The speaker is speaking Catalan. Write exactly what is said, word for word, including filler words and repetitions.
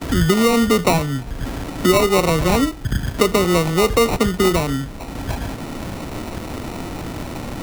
Dient i tant, si aigua rasant, totes les gotes s'ompliran.